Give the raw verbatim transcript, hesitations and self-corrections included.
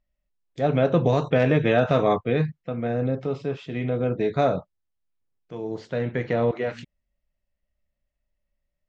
यार मैं तो बहुत पहले गया था वहां पे। तब मैंने तो सिर्फ श्रीनगर देखा। तो उस टाइम पे क्या हो गया कि